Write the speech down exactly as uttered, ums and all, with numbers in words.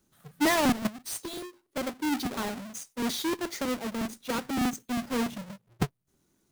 Maryland steamed for the Fiji Islands, where she patrolled against Japanese incursion.